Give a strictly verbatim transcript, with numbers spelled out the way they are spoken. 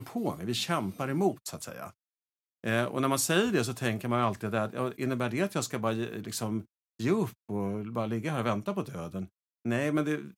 på med. Vi kämpar emot, så att säga. Eh, och när man säger det så tänker man alltid att ja, innebär det att jag ska bara liksom ge upp och bara ligga här och vänta på döden? Nej, men det,